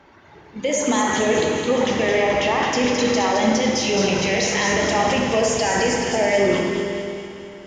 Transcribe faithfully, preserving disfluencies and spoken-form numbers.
This method proved very attractive to talented geometers and the topic was studied thoroughly.